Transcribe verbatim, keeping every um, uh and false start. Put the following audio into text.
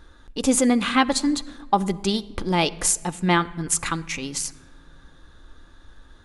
It is an inhabitant of the deep lakes of mountainous countries.